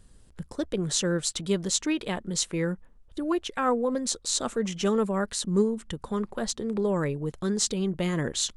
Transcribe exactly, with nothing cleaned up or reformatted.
The clipping serves to give the street atmosphere through which our women's suffrage Joan of Arcs moved to conquest and glory with unstained banners.